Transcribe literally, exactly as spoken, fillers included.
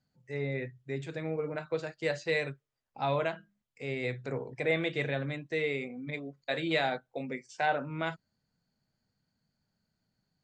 Eh, de hecho, tengo algunas cosas que hacer ahora, eh, pero créeme que realmente me gustaría conversar más